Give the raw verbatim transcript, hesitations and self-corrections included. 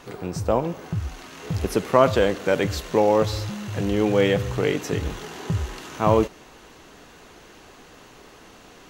in stone. It's a project that explores a new way of creating. How